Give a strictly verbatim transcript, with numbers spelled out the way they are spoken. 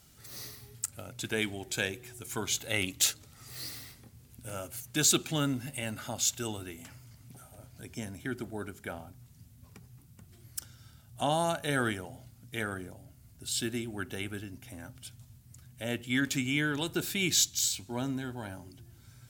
Uh, today we'll take the first eight. Uh, discipline and hostility. Uh, again, hear the word of God. Ah, Ariel, Ariel, the city where David encamped. Add year to year, let the feasts run their round.